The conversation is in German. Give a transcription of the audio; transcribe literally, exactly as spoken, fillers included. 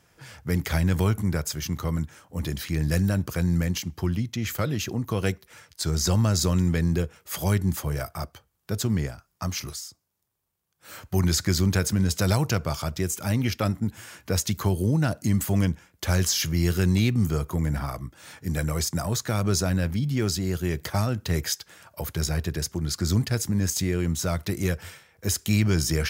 Wenn keine Wolken dazwischen kommen und in vielen Ländern brennen Menschen politisch völlig unkorrekt zur Sommersonnenwende Freudenfeuer ab. Dazu mehr am Schluss. Bundesgesundheitsminister Lauterbach hat jetzt eingestanden, dass die Corona-Impfungen teils schwere Nebenwirkungen haben. In der neuesten Ausgabe seiner Videoserie Karl-Text auf der Seite des Bundesgesundheitsministeriums sagte er, es gebe sehr